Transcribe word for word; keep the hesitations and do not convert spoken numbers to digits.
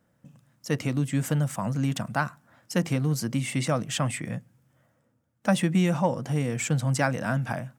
在铁路局分的房子里长大，在铁路子弟学校里上学。大学毕业后，他也顺从家里的安排，